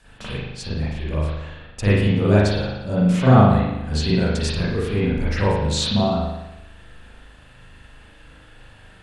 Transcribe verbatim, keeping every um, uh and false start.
said Nekhludoff, taking the letter and frowning as he noticed Agrafena Petrovna's smile.